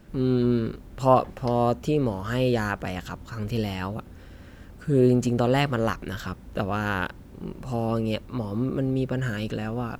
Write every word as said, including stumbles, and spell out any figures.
อืมพอพอที่หมอให้ยาไปอะครับครั้งที่แล้วอะคือจริงๆตอนแรกมันหลับนะครับแต่ว่าพอเงี้ยหมอมันมีปัญหาอีกแล้วอะ